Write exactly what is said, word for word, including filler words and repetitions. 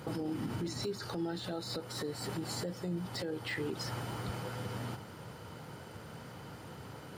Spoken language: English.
received commercial success in certain territories.